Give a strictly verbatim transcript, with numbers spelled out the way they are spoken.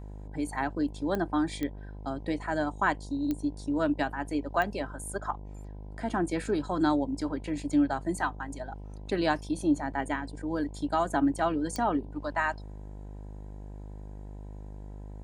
陪才会提问的方式，呃，对他的话题以及提问表达自己的观点和思考。开场结束以后呢，我们就会正式进入到分享环节了。这里要提醒一下大家，就是为了提高咱们交流的效率，如果大家